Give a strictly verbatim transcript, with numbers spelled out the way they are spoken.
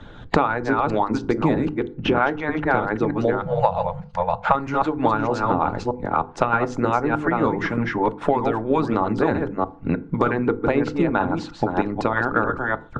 Tides at once beginning, gigantic tides of hundreds of miles high, tides not in free ocean, for there was none then, but in the pasty mass of the entire earth.